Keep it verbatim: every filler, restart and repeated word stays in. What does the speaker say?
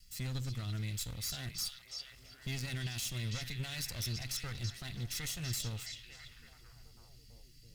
field of agronomy and soil science. He is internationally recognized as an expert in plant nutrition and soil